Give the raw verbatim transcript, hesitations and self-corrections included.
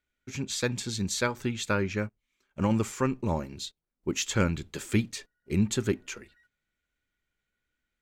centres in Southeast Asia and on the front lines, which turned defeat into victory.